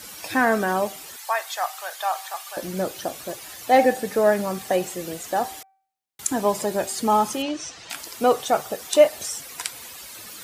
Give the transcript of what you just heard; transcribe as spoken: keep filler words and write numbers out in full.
caramel, white chocolate, dark chocolate and milk chocolate. They're good for drawing on faces and stuff. I've also got Smarties, milk chocolate chips,